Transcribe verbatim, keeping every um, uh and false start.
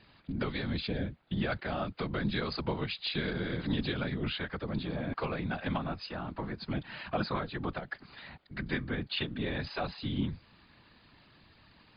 Dowiemy się, jaka to będzie osobowość w niedzielę już, jaka to będzie kolejna emanacja, powiedzmy. Ale słuchajcie, bo tak, gdyby ciebie Sassy